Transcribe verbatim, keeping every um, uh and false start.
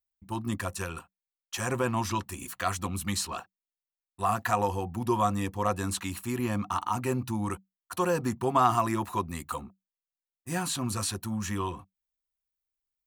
Podnikateľ, červeno-žltý v každom zmysle. Lákalo ho budovanie poradenských firiem a agentúr, ktoré by pomáhali obchodníkom. Ja som zase túžil